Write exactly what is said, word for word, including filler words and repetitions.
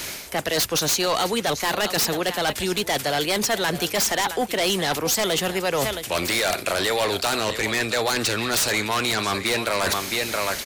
que ha pres possessió avui del càrrec, assegura que la prioritat de l'Aliança Atlàntica serà Ucraïna. A Brussel·les, Jordi Baró. Bon dia. Relleu a l'OTAN el primer en deu anys en una cerimònia amb ambient relaxat.